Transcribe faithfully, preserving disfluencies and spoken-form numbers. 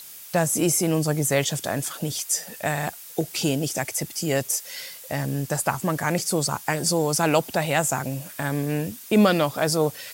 Das ist in unserer Gesellschaft einfach nicht äh, okay, nicht akzeptiert. Ähm, das darf man gar nicht so, sa- so salopp daher sagen. Ähm, immer noch. Also